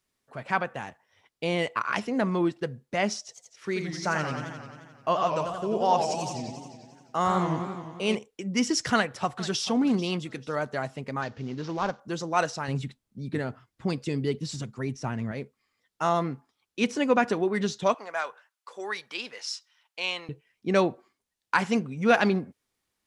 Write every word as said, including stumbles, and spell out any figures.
quick. How about that? And I think the most, the best free agent signing of, of the whole offseason. Um, and this is kind of tough because there's so many names you could throw out there. I think, in my opinion, there's a lot of there's a lot of signings you you can uh, point to and be like, this is a great signing, right? Um, it's gonna go back to what we were just talking about, Corey Davis, and you know, I think you. I mean,